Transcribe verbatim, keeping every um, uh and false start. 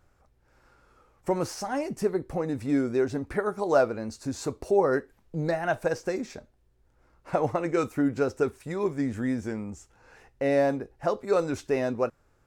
From a scientific point of view, there's empirical evidence to support manifestation. I want to go through just a few of these reasons and help you understand what